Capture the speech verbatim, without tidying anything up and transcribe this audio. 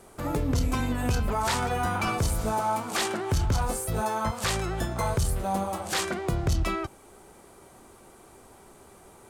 asla, asla.